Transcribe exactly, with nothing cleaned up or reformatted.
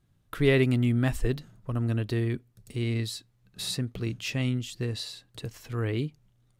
creating a new method, what I'm going to do is simply change this to three,